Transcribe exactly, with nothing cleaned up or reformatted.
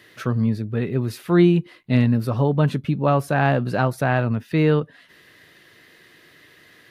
for music, but it was free, and there was a whole bunch of people outside. It was outside on the field.